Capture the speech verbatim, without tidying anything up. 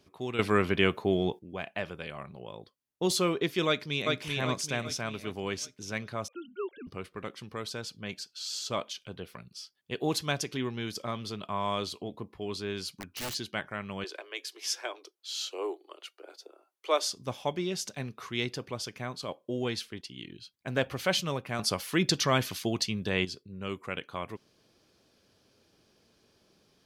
record over a video call wherever they are in the world. Also, if you're like me and like cannot me, like stand me, the sound like of your voice, like Zencastr post-production process makes such a difference. It automatically removes ums and ahs, awkward pauses, reduces background noise, and makes me sound so much better. Plus, the Hobbyist and Creator Plus accounts are always free to use, and their professional accounts are free to try for fourteen days, no credit card required.